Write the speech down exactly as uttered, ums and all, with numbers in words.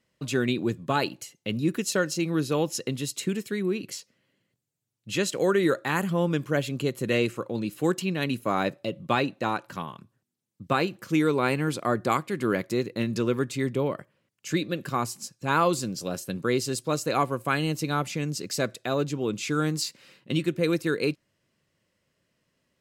journey with Byte, and you could start seeing results in just two to three weeks. Just order your at-home impression kit today for only fourteen ninety-five at byte dot com. Byte clear liners are doctor-directed and delivered to your door. Treatment costs thousands less than braces, plus they offer financing options, accept eligible insurance, and you could pay with your H